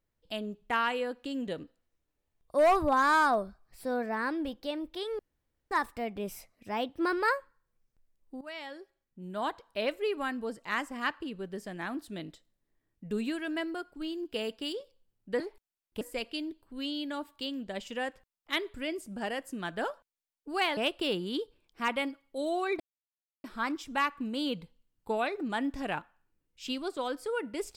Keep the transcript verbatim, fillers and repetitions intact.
entire kingdom. Oh wow! So Ram became king after this, right Mama? Well, not everyone was as happy with this announcement. Do you remember Queen Kaikeyi, the second queen of King Dashrath and Prince Bharat's mother? Well, Kaikeyi had an old hunchback maid called Manthara. She was also a distant